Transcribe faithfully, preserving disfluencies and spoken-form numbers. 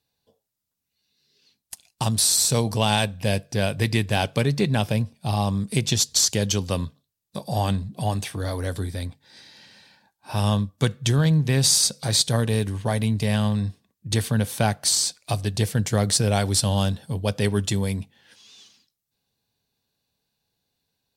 I'm so glad that uh, they did that, but it did nothing. Um, it just scheduled them on on throughout everything. Um, but during this, I started writing down different effects of the different drugs that I was on, or what they were doing.